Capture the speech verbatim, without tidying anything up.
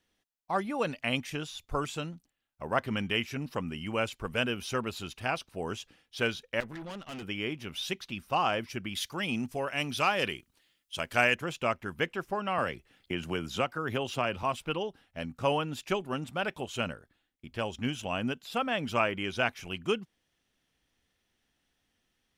Are you an anxious person? A recommendation from the U S Preventive Services Task Force says everyone under the age of sixty-five should be screened for anxiety. Psychiatrist Doctor Victor Fornari is with Zucker Hillside Hospital and Cohen's Children's Medical Center. He tells Newsline that some anxiety is actually good.